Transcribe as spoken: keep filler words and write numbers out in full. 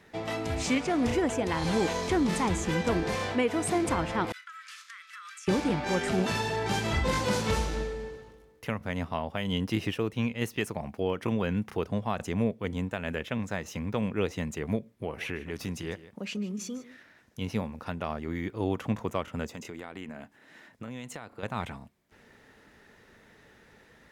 时政热线栏目正在行动，每周三早上九点播出。听众朋友您好，欢迎您继续收听 S B S 广播中文普通话节目为您带来的正在行动热线节目，我是刘俊杰，我是宁欣。宁欣，我们看到由于俄乌冲突造成的全球压力呢，能源价格大涨。